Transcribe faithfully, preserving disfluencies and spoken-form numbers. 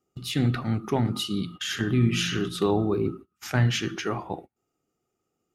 敬腾撞击，石律师则为藩士之后。